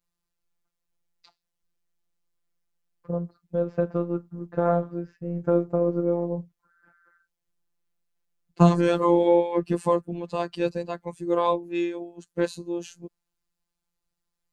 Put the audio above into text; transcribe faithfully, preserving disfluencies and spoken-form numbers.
Pronto, meu setor de carros, assim, estás a ver o. Está a ver o, aqui fora como está aqui a tentar configurar o, os preços dos,